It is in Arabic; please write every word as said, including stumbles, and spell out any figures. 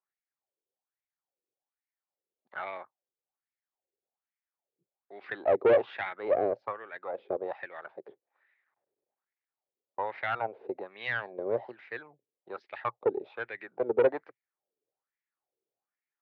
آه. وفي الأجواء الشعبية صاروا الأجواء الشعبية حلوة على فكرة. هو فعلًا في جميع النواحي الفيلم يستحق الإشادة جدًا لدرجة